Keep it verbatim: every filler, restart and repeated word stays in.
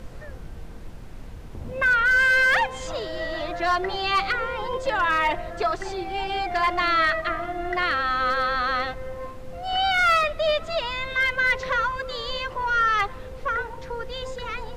拿起这面卷儿就许个难难，念的进来嘛愁的欢，放出的闲